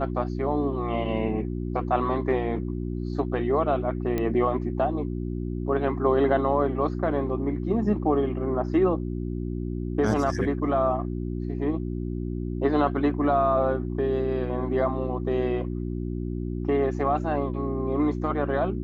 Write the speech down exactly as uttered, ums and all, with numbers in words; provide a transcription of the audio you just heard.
actuación eh, totalmente superior a la que dio en Titanic. Por ejemplo, él ganó el Oscar en dos mil quince por El Renacido, que es ah, una sí. película, sí, sí, es una película de, digamos, de que se basa en, en una historia real.